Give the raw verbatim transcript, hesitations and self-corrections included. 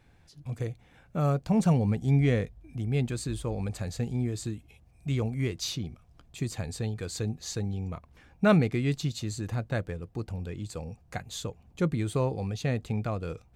OK， 呃，通常我们音乐里面就是说，我们产生音乐是利用乐器嘛，去产生一个声声音嘛。那每个乐器其实它代表了不同的一种感受。就比如说我们现在听到的